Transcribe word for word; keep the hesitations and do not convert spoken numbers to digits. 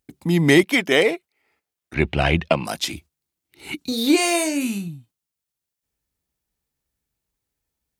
me make it, eh? replied Ammachi. Yay!